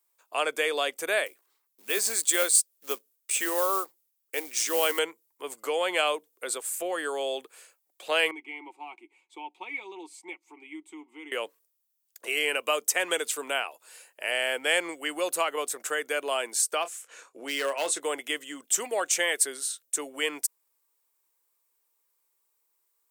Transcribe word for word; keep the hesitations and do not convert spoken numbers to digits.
on a day like today. This is just the pure enjoyment of going out as a four-year-old playing the game of hockey. So I'll play you a little snip from the YouTube video in about ten minutes from now. And then we will talk about some trade deadline stuff. We are also going to give you two more chances to win